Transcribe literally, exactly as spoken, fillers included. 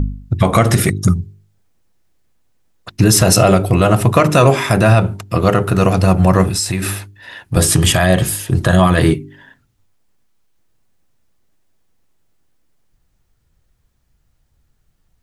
فكرت في ايه طب؟ كنت لسه هسألك والله، انا فكرت اروح دهب، اجرب كده اروح دهب مرة في الصيف. بس مش عارف انت ناوي على ايه.